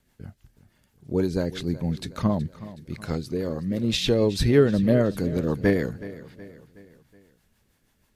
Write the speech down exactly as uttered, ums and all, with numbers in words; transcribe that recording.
what is actually going to come, because there are many shelves here in America that are bare.